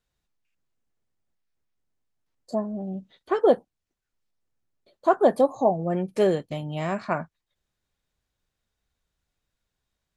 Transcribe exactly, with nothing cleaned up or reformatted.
ใช่ถ้าเกิดถ้าเกิดเจ้าของวันเกิดอย่างเงี้ยค่ะ